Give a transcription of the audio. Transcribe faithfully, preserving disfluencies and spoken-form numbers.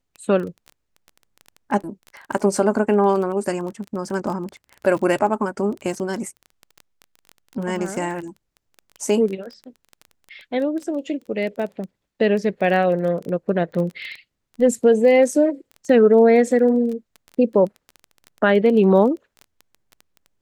solo. Atún. Atún solo creo que no, no me gustaría mucho, no se me antoja mucho. Pero puré de papa con atún es una delicia, una delicia Ajá, de verdad. Sí, curioso. A mí me gusta mucho el puré de papa, pero separado, no, no con atún. Después de eso, seguro voy a hacer un tipo pie de limón